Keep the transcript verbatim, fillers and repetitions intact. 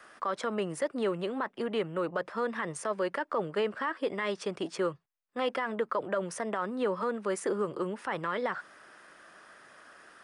có cho mình rất nhiều những mặt ưu điểm nổi bật hơn hẳn so với các cổng game khác hiện nay trên thị trường. Ngày càng được cộng đồng săn đón nhiều hơn với sự hưởng ứng phải nói là